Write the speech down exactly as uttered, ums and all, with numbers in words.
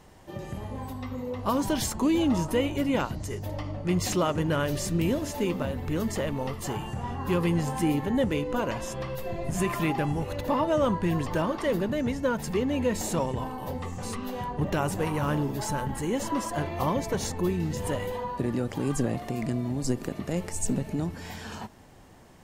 Āzars Kujiņš deja ir jādzird. Viņš slavinājums mīlestībā ir pilns emociju, jo viņas dzīve nebija parasta. Zigfrīdam Muhtpāvelam pirms daudziem gadiem iznāca vienīgais solo albums, un tās bija Jāņa Lūsēna dziesmas ar Āzars Kujiņš dzeju. Tur ir ļoti līdzvērtīga gan mūzika, gan teksts, bet, nu,